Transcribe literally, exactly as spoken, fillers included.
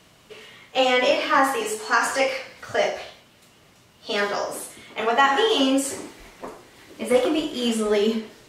And it has these plastic clip handles. And what that means is they can be easily